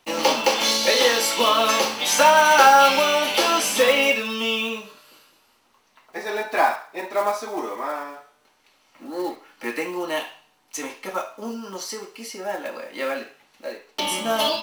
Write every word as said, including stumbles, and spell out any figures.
It's what someone to say to me. Esa es la entrada, entra más seguro, más... Uh, pero tengo una... Se me escapa un... no sé por qué se va la wea, ya vale, dale. It's not